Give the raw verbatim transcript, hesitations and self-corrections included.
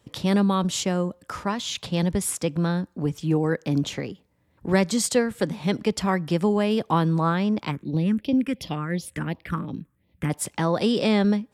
Canna Mom Show, crush cannabis stigma with your entry. Register for the hemp guitar giveaway online at lambkin guitars dot com. That's L A M